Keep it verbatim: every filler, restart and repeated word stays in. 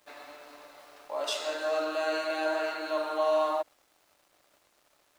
وأشهد أن لا إله إلا الله